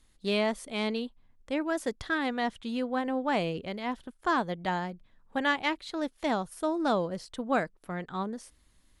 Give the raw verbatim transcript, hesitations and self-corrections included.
Yes, Annie, there was a time after you went away and after Father died when I actually fell so low as to work for an honest